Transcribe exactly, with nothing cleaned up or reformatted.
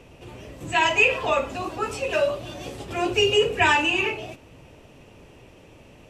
যাদের কর্তব্য ছিল প্রতিটি প্রাণীর